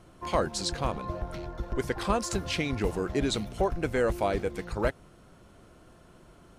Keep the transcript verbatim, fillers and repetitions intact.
parts is common. With the constant changeover, it is important to verify that the correct